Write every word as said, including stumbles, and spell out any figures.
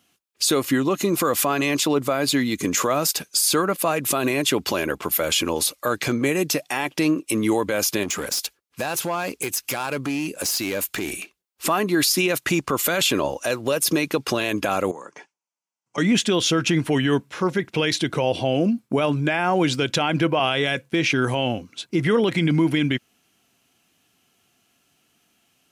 So if you're looking for a financial advisor you can trust, certified financial planner professionals are committed to acting in your best interest. That's why it's got to be a C F P. Find your C F P professional at lets make a plan dot org. Are you still searching for your perfect place to call home? Well, now is the time to buy at Fisher Homes. If you're looking to move in before